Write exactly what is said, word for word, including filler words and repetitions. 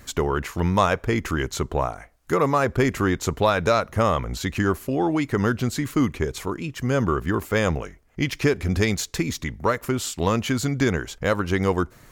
storage from My Patriot Supply. Go to my patriot supply dot com and secure four-week emergency food kits for each member of your family. Each kit contains tasty breakfasts, lunches, and dinners, averaging over